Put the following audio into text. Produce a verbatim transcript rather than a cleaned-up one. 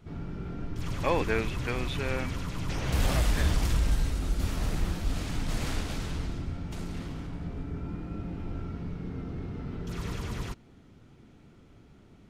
Oh, those, those, uh... one up here.